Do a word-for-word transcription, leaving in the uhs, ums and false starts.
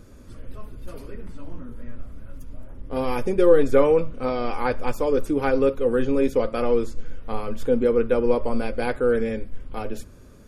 It's tough to tell. Were they in zone or man on that? Uh, I think they were in zone. Uh, I, I saw the two-high look originally, so I thought I was um, just going to be able to double up on that backer and then uh, just